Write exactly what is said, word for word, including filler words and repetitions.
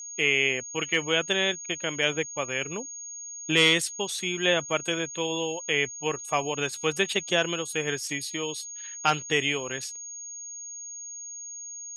eh, porque voy a tener que cambiar de cuaderno. ¿Le es posible, aparte de todo, eh, por favor, después de chequearme los ejercicios anteriores,